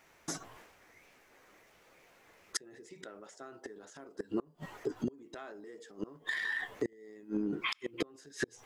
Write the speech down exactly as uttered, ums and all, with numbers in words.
se necesita bastante las artes, ¿no? Es muy vital, de hecho, ¿no? Eh, entonces,